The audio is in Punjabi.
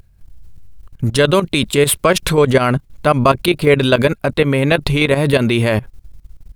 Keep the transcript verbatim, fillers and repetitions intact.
ਜਦੋਂ ਟੀਚੇ ਸਪਸ਼ਟ ਹੋ ਜਾਣ ਤਾਂ ਬਾਕੀ ਖੇਡ ਲਗਨ ਅਤੇ ਮਿਹਨਤ ਹੀ ਰਹਿ ਜਾਂਦੀ ਹੈ।